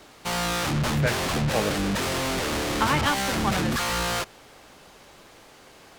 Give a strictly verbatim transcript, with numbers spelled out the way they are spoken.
Effect equality. I asked Economist.